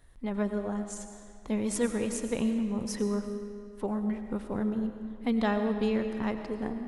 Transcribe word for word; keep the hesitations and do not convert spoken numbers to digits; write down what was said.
Nevertheless, there is a race of animals who were formed before me, and I will be your guide to them.